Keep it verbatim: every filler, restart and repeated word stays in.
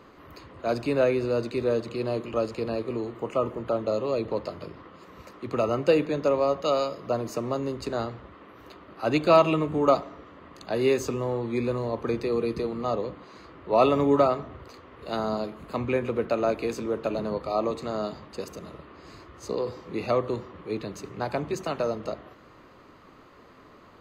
రాజకీయ రాజకీయ రాజకీయ నాయకులు రాజకీయ నాయకులు కొట్లాడుకుంటూ అంటారు, అయిపోతుంటుంది. ఇప్పుడు అదంతా అయిపోయిన తర్వాత దానికి సంబంధించిన అధికారులను కూడా, ఐఏఎస్లను వీళ్ళను అప్పుడైతే ఎవరైతే ఉన్నారో వాళ్ళను కూడా కంప్లైంట్లు పెట్టాలా, కేసులు పెట్టాలనే ఒక ఆలోచన చేస్తున్నారు. So we have to wait and see. నాకు అనిపిస్తూ ఉంటుంది అదంతా